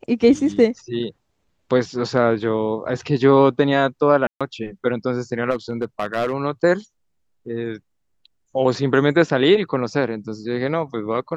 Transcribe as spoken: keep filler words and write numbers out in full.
¿Y qué Y hiciste? sí, pues, o sea, yo, es que yo tenía toda la noche, pero entonces tenía la opción de pagar un hotel, eh, o simplemente salir y conocer. Entonces yo dije, no, pues voy a